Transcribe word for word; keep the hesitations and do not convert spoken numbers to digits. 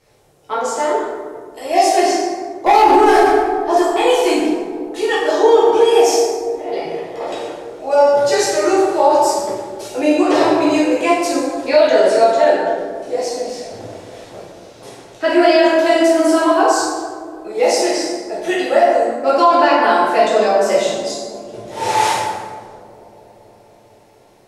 Understand? Uh, yes, miss. Oh, good. I'll do anything. Clean up the whole place. Really? Well, just the roof parts. I mean, wouldn't have been able to get to. You'll do as you're told. Yes, miss. Have you any other clothes in the summer house? Oh, yes, miss. They're pretty wet. Well, go on back now and fetch all your possessions.